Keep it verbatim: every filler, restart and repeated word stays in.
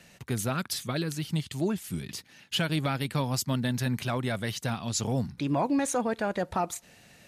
gesagt, weil er sich nicht wohlfühlt. Charivari-Korrespondentin Claudia Wächter aus Rom. Die Morgenmesse heute hat der Papst